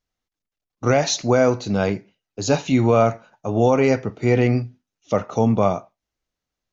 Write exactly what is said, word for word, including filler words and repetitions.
Rest well tonight, as if you were a warrior preparing for combat.